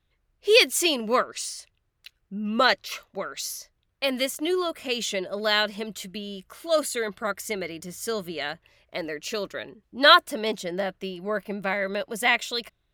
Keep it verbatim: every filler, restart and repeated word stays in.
He had seen worse. Much worse. And this new location allowed him to be closer in proximity to Sylvia and their children. Not to mention that the work environment was actually